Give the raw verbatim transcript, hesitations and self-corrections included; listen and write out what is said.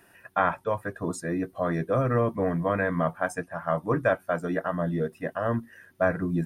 اهداف توسعه پایدار را به عنوان مبحث تحول در فضای عملیاتی امن بر روی